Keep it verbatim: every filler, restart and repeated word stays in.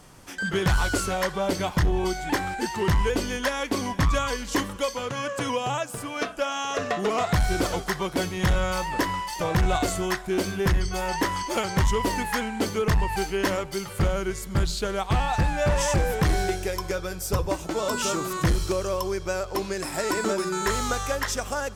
بالعكس ابقى حودي كل اللي لاقوا بتاعي يشوف جبروتي وقسوتي. وقت العقوبة كان ياما طلع صوت الامام. انا شفت فيلم دراما في غياب الفارس مشى العقل. شفت اللي كان جبان صباح بطل، شفت الجراوي بقوا من الحمل واللي ما كانش حاجة